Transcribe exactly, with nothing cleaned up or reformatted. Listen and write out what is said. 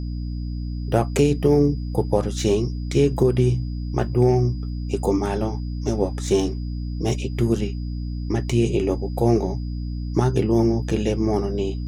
Dok ki tung kupoto ceng tye godi madwong i kumalo me wok ceng me Ituri ma tye i lobo Congo ma kilwongo ki leb munu ni